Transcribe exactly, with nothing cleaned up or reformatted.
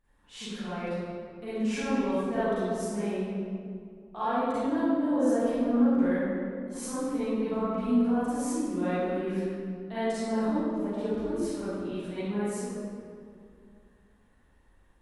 she cried, and trembled without dismay. "I do not know as I can remember. Something about being glad to see you, I believe, and my hope that your place for the evening might